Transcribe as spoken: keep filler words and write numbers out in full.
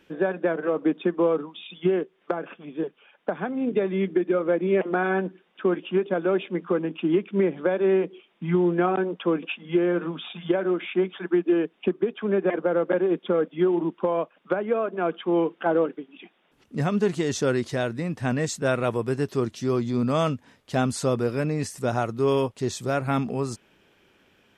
نظر در رابطه با روسیه برخیزه. به همین دلیل به داوری من ترکیه تلاش میکنه که یک محور یونان ترکیه روسیه رو شکل بده که بتونه در برابر اتحادیه اروپا و یا ناتو قرار بگیره. همونطور که اشاره کردین تنش در روابط ترکیه و یونان کم سابقه نیست و هر دو کشور هم عضو